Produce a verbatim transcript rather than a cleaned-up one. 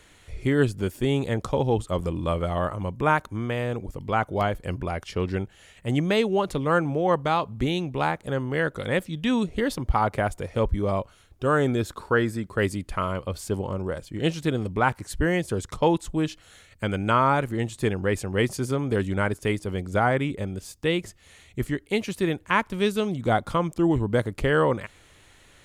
Here's the thing, and co-host of the Love Hour. I'm a black man with a black wife and black children, and you may want to learn more about being black in America. And if you do, here's some podcasts to help you out during this crazy, crazy time of civil unrest. If you're interested in the black experience, there's Code Switch and The Nod. If you're interested in race and racism, there's United States of Anxiety and The Stakes. If you're interested in activism, you got Come Through with Rebecca Carroll. And